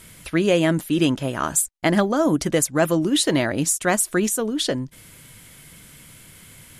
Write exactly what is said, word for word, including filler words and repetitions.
three a.m. feeding chaos, and hello to this revolutionary stress-free solution.